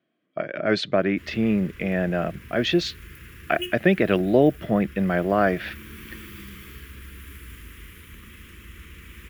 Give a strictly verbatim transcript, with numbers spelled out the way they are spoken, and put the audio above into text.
I, I was about eighteen, and um, I was just, I, I think, at a low point in my life.